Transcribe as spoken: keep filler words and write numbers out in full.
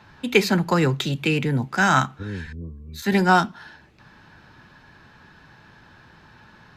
見てその声を聞いているのか、うんうんうん。それが